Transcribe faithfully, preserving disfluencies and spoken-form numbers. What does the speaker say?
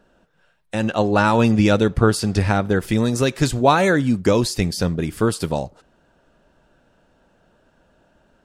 and allowing the other person to have their feelings. Like, because why are you ghosting somebody, first of all?